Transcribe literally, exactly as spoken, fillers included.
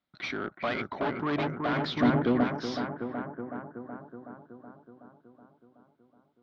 by incorporating backstreet buildings.